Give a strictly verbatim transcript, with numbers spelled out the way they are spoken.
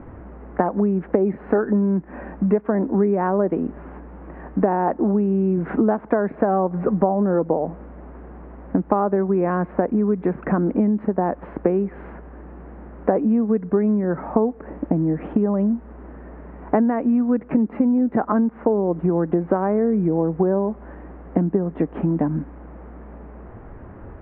that we face certain different realities, that we've left ourselves vulnerable. And Father, we ask that you would just come into that space, that you would bring your hope and your healing, and that you would continue to unfold your desire, your will, and build your kingdom.